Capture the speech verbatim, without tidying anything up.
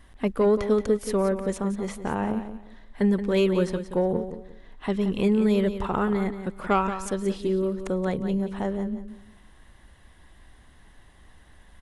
A gold-hilted sword was on his thigh, and the blade was of gold, having inlaid upon it a cross of the hue of the lightning of heaven.